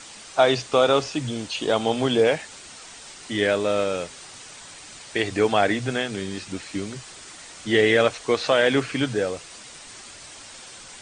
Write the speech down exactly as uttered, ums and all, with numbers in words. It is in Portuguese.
A história é o seguinte, é uma mulher que ela perdeu o marido, né, no início do filme, e aí ela ficou só ela e o filho dela.